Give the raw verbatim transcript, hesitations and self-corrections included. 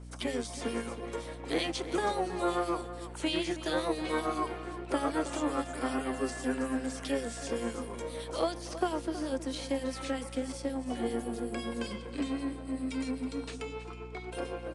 Esqueceu, nem te tão mal, finge tão mal. Tá na sua cara, você não me esqueceu. Outros corpos, outros cheiros pra esquecer o meu. hum, hum.